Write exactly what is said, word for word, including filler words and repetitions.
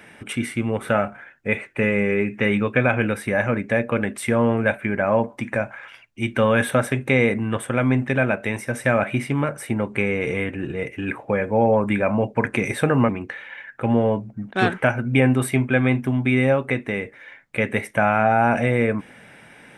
muchísimo, o sea, este, te digo que las velocidades ahorita de conexión, la fibra óptica y todo eso hacen que no solamente la latencia sea bajísima, sino que el, el juego, digamos, porque eso normalmente, como tú Claro. estás viendo simplemente un video que te, que te está eh,